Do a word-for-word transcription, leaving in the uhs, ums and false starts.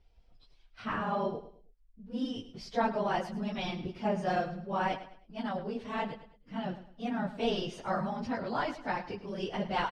how we struggle as women because of what, you know, we've had kind of in our face our whole entire lives practically about